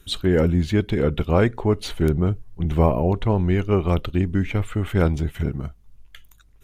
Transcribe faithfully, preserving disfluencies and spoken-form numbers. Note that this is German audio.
realisierte er drei Kurzfilme und war Autor mehrerer Drehbücher für Fernsehfilme.